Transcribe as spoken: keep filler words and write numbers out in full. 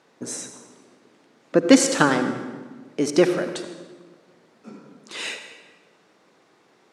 But this time is different.